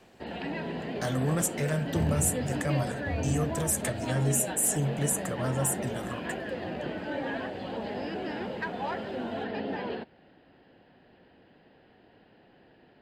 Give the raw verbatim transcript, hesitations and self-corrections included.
Algunas eran tumbas de cámara y otras cavidades simples cavadas en la roca.